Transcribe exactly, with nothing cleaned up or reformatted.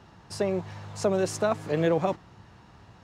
Seeing some of this stuff, and it'll help.